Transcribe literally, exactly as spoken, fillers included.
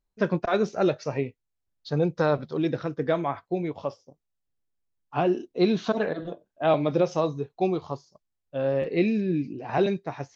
انت كنت عايز اسالك صحيح، عشان انت بتقولي دخلت جامعه حكومي وخاصه. هل ايه الفرق بقى- اه مدرسه قصدي حكومي وخاصه. آه، ايه ال- هل انت حسيت